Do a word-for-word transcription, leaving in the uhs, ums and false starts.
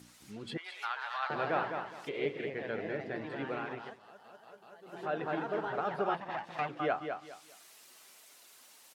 مجھے یہ ناگوار لگا کہ ایک کرکٹر نے سینچری بنانے کے مخالفین پر خراب زبان استعمال کیا.